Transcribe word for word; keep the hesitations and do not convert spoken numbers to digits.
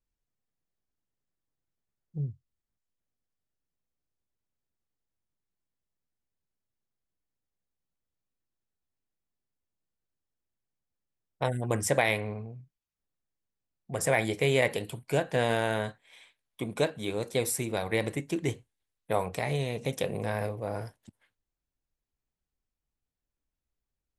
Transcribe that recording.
Ừ. À, mình sẽ bàn mình sẽ bàn về cái uh, trận chung kết uh, chung kết giữa Chelsea và Real Betis trước đi, rồi cái cái trận uh, và